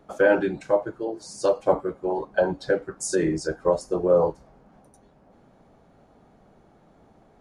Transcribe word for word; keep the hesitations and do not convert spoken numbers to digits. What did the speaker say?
are found in tropical, subtropical and temperate seas across the world.